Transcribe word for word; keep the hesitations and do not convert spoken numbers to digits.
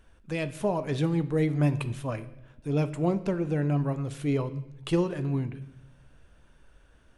They had fought as only brave men can fight. They left one-third of their number on the field, killed and wounded.